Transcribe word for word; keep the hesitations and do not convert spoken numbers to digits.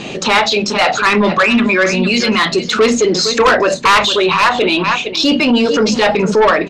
attaching to that primal brain of yours and using that to twist and distort what's actually happening, keeping you from stepping forward,